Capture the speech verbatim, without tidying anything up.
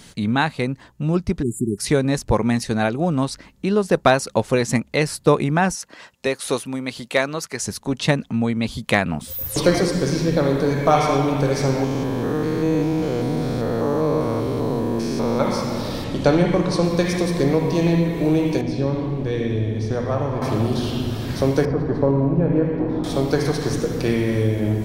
imagen, múltiples direcciones por mencionar algunos, y los de Paz ofrecen esto y más, textos muy mexicanos que se escuchan muy mexicanos. Los textos específicamente de Paz a mí me interesan mucho, y también porque son textos que no tienen una intención de cerrar o definir, son textos que son muy abiertos, son textos que, que